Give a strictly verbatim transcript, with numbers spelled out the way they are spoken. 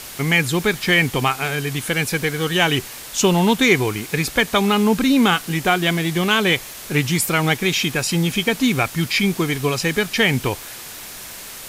mezzo per cento, ma eh, le differenze territoriali sono notevoli. Rispetto a un anno prima, l'Italia meridionale registra una crescita significativa, più cinque virgola sei per cento.